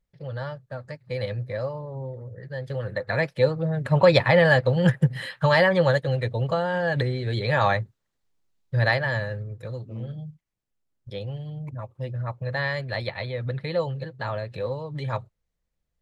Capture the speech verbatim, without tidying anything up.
Nhưng mà nó có cái kỷ niệm kiểu, nói chung là đại cái kiểu không có giải nên là cũng không ấy lắm, nhưng mà nói chung là cũng có đi biểu diễn rồi. Nhưng hồi đấy là kiểu tôi Ừ. cũng diễn học thì học người ta lại dạy về binh khí luôn, cái lúc đầu là kiểu đi học